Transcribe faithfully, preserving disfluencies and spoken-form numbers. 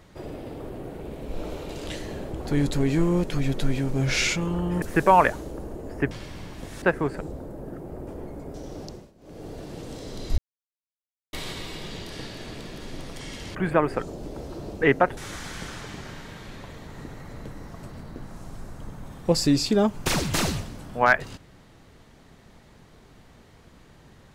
Toyo Toyo, Toyo Toyo machin... C'est pas en l'air. C'est tout à fait au sol. Plus vers le sol. Et pas tout. Oh, c'est ici là? Ouais.